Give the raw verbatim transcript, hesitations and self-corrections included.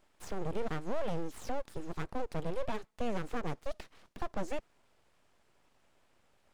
de Libre à vous, l'émission qui vous raconte les libertés informatiques proposées